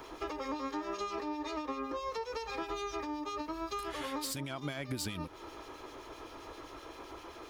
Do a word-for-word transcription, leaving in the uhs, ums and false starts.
Sing Out Magazine.